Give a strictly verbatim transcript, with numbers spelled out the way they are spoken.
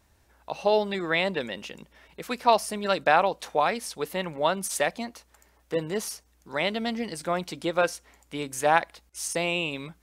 A whole new random engine. If we call simulate battle twice within one second, then this random engine is going to give us the exact same